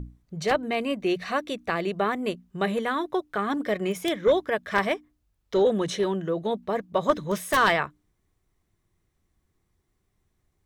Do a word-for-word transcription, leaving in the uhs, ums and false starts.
जब मैंने देखा कि तालिबान ने महिलाओं को काम करने से रोक रखा है, तो मुझे उन लोगों पर बहुत गुस्सा आया।